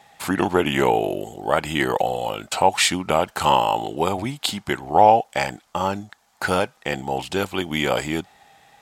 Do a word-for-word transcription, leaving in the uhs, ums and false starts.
Freedom Radio, right here on talk shoe dot com, where we keep it raw and uncut, and most definitely we are here